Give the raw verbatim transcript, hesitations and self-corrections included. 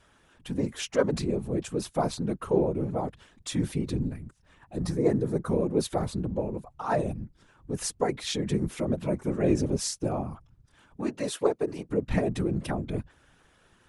to the extremity of which was fastened a cord of about two feet in length, and to the end of the cord was fastened a ball of iron, with spikes shooting from it like the rays of a star. With this weapon he prepared to encounter